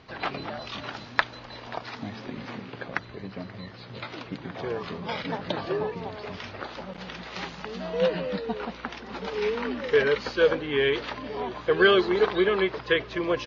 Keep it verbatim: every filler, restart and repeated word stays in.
Nice thing is the car footage on here, so people can okay, that's seventy-eight. And really, we don't, we don't need to take too much